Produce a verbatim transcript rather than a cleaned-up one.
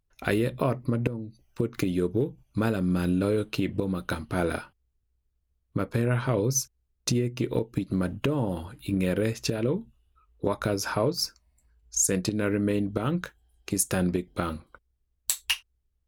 aye ot madong pud kiyubo malamal loyo ki boma Kampala. Mapera House tye ki opic madongo ingete calo Workers House, Centenary Main Bank ki Stanbic Bank.